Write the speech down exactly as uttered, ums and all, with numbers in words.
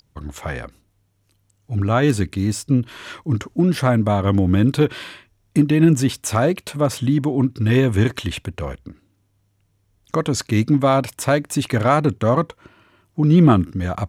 Feier. Um leise Gesten und unscheinbare Momente, in denen sich zeigt, was Liebe und Nähe wirklich bedeuten. Gottes Gegenwart zeigt sich gerade dort, wo niemand mehr